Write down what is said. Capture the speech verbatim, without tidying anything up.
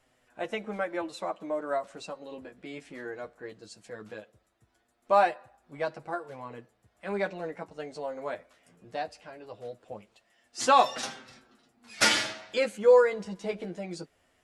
I think we might be able to swap the motor out for something a little bit beefier and upgrade this a fair bit. But we got the part we wanted, and we got to learn a couple things along the way. That's kind of the whole point. So, if you're into taking things